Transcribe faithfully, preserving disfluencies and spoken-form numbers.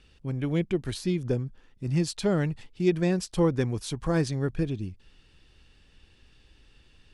When De Winter perceived them, in his turn he advanced toward them with surprising rapidity.